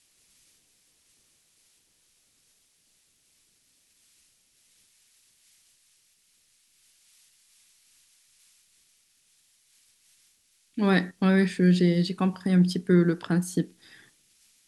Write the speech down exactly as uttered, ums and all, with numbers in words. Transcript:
Ouais, ouais, ouais, je- j'ai, j'ai compris un petit peu le principe.